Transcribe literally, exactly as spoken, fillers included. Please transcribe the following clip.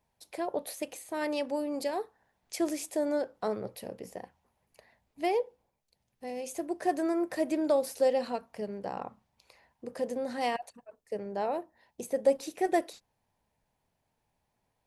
dakika otuz sekiz saniye boyunca çalıştığını anlatıyor bize. Ve e, işte bu kadının kadim dostları hakkında, bu kadının hayatı hakkında, işte dakika dakika